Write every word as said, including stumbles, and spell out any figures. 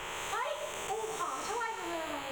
เฮ้ยกูขอช่วยมึงเลย